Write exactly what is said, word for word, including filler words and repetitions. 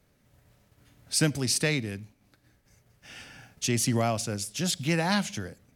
Simply stated, J C Ryle says, just get after it.